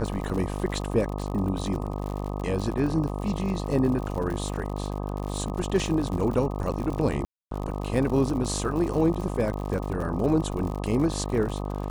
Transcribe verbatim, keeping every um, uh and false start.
has become a fixed fact in New Zealand, as it is in the Fijis and in the Torres Straits. Superstition is no doubt partly to blame, but cannibalism is certainly owing to the fact that there are moments when game is scarce